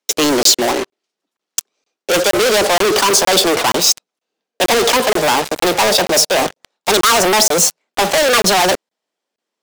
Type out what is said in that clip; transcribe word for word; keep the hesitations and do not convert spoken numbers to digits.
theme this morning is that we therefore need consolation in Christ, if any comfort of love, if any fellowship of the Spirit, if any bowels and mercies, fulfilling my joy that